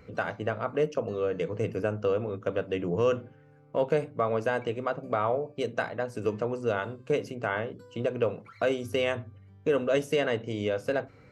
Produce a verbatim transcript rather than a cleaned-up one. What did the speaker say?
hiện tại thì đang update cho mọi người để có thể thời gian tới mọi người cập nhật đầy đủ hơn. Ok, và ngoài ra thì cái mã thông báo hiện tại đang sử dụng trong cái dự án cái hệ sinh thái chính là cái đồng a xê en. Cái đồng a xê en này thì sẽ là